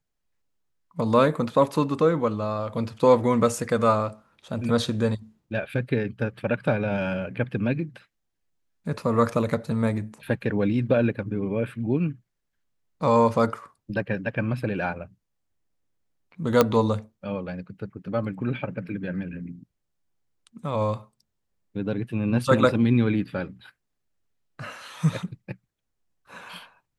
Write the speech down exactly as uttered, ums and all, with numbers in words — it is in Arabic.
والله كنت بتعرف تصد طيب، ولا كنت بتقف جون بس كده عشان تمشي الدنيا؟ لا، فاكر انت اتفرجت على كابتن ماجد؟ اتفرجت على كابتن ماجد. فاكر وليد بقى اللي كان بيبقى واقف جون؟ اه فاكره. ده كان ده كان مثلي الاعلى. بجد والله. اه والله، يعني كنت كنت بعمل كل الحركات اللي بيعملها دي، اه. لدرجه ان الناس كانوا شكلك مسميني وليد فعلا.